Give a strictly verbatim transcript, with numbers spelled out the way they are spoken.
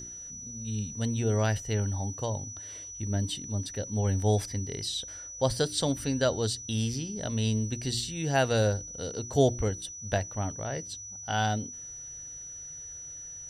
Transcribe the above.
You, when you arrived here in Hong Kong, you mentioned you want to get more involved in this. Was that something that was easy? I mean, because you have a, a corporate background, right? Um,